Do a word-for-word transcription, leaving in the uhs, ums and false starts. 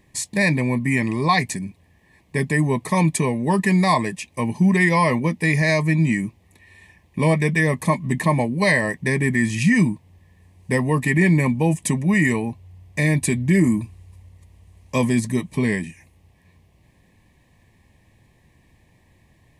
understanding will be enlightened, that they will come to a working knowledge of who they are and what they have in you. Lord, that they'll come, become aware that it is you that work it in them both to will and to do of his good pleasure.